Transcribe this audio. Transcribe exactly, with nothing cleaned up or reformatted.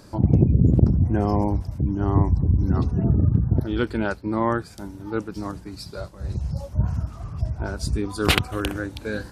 No, no, no. You're looking at north and a little bit northeast that way. That's the observatory right there.